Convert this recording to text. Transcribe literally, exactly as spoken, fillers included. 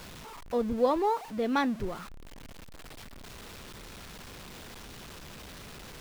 o Duomo de Mantua.